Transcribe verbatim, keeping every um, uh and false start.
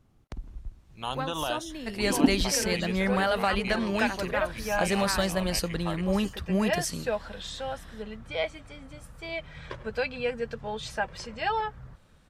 A criança desde cedo. A minha irmã, ela valida muito as emoções da minha sobrinha. Muito, muito, assim. В итоге я где-то полчаса посидела,